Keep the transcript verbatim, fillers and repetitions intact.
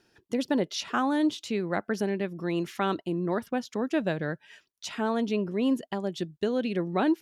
There's been a challenge to Representative Green from a Northwest Georgia voter challenging Green's eligibility to run